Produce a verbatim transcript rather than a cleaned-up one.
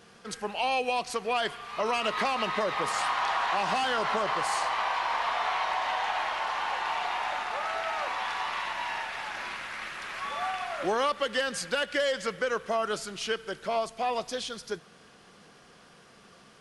from all walks of life around a common purpose, a higher purpose. We're up against decades of bitter partisanship that caused politicians to